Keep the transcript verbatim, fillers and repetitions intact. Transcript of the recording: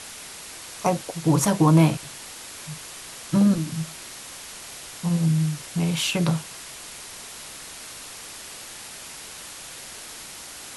在国在国内。嗯嗯，没事的。